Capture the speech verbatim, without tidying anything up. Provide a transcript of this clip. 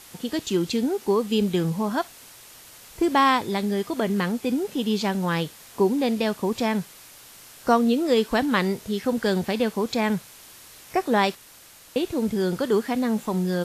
khi có triệu chứng của viêm đường hô hấp. Thứ ba là người có bệnh mãn tính khi đi ra ngoài cũng nên đeo khẩu trang. Còn những người khỏe mạnh thì không cần phải đeo khẩu trang. Các loại thông thường có đủ khả năng phòng ngừa